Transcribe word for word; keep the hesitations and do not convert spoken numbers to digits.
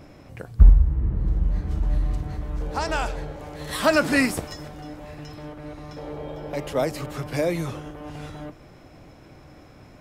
Hannah! Hannah, please! I tried to prepare you.